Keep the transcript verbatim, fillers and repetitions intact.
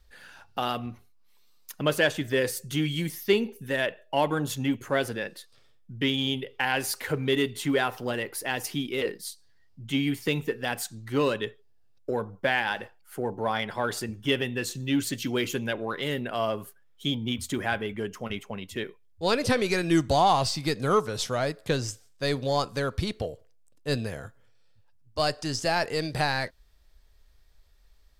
Um, I must ask you this. Do you think that Auburn's new president, being as committed to athletics as he is, do you think that that's good or bad for Bryan Harsin, given this new situation that we're in of he needs to have a good twenty twenty-two? Well, anytime you get a new boss, you get nervous, right? Because they want their people in there. But does that impact